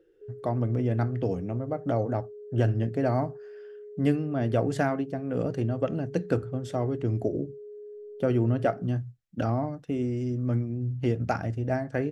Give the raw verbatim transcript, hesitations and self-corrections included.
Con mình bây giờ năm tuổi nó mới bắt đầu đọc dần những cái đó. Nhưng mà dẫu sao đi chăng nữa thì nó vẫn là tích cực hơn so với trường cũ, cho dù nó chậm nha. Đó thì mình hiện tại thì đang thấy